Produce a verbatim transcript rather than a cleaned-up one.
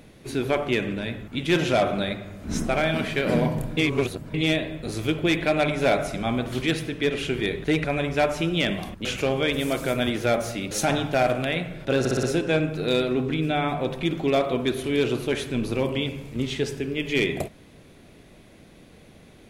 wapiennej i dzierżawnej starają się o nie zwykłej kanalizacji. Mamy dwudziesty pierwszy wiek. Tej kanalizacji nie ma. Deszczowej, nie ma kanalizacji sanitarnej. Prezydent Lublina od kilku lat obiecuje, że coś z tym zrobi. Nic się z tym nie dzieje.